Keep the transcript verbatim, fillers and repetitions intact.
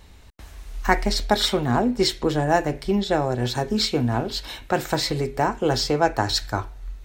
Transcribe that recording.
Aquest personal disposarà de quinze hores addicionals per facilitar la seva tasca.